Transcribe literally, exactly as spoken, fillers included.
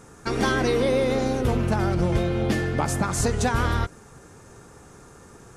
Andare lontano, bastasse già